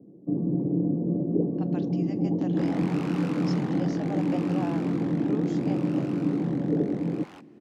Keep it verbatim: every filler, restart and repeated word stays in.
A partir d'aquest darrer, s'interessa per aprendre rus i anglès.